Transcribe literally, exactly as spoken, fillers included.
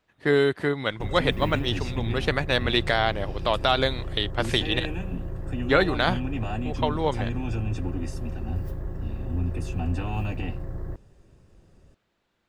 คือคือเหมือนผมก็เห็นว่ามันมีชุมนุมด้วยใช่ไหมในอเมริกาเนี่ยโหต่อต้านเรื่องไอ้ภาษีเนี่ย요새에는 그 예ออยู่ 유럽어 นะ 방문이 ผู้ 많이 เข้า 좀 ร่วมเนี่ย 자유로워졌는지 모르겠습니다만 예, 어머니께 좀 안전하게